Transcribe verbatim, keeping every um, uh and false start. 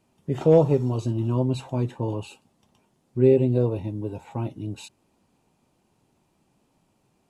Before him was an enormous white horse, rearing over him with a frightening sound.